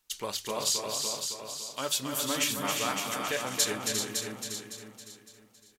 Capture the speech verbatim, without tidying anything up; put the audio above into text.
Plus, plus, plus, plus, plus. I have some information about that I can get onto.